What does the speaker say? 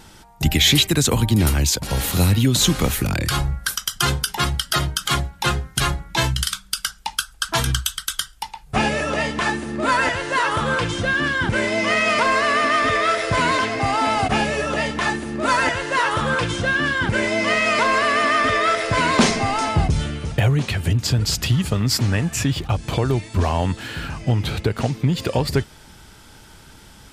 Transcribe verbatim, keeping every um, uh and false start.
Die Geschichte des Originals auf Radio Superfly. Eric Vincent Stevens nennt sich Apollo Brown und der kommt nicht aus der